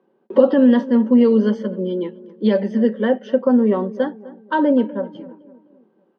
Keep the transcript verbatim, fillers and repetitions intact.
Potem następuje uzasadnienie, jak zwykle przekonujące, ale nieprawdziwe.